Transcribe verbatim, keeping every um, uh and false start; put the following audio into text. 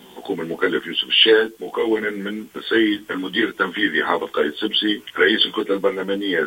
الحكومة المكلف يوسف الشال، مكونا من السيد المدير التنفيذي حافظ قايد سبسي، رئيس الكتلة البرلمانية